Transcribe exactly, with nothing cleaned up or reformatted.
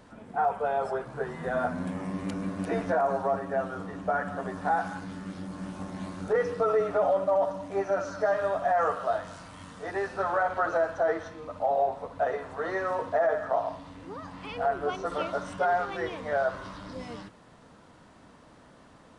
Out there with the uh, tea towel running down his back from his hat. This, believe it or not, is a scale aeroplane. It is the representation of a real aircraft. And there's some astounding um,